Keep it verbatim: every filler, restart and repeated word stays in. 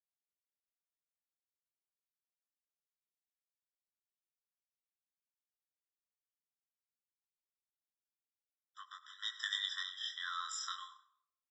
Probabilmente le riferisci a Salò.